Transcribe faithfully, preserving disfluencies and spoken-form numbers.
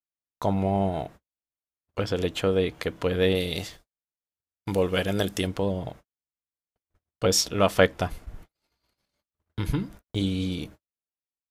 como pues el hecho de que puede volver en el tiempo pues lo afecta. Ujú. Y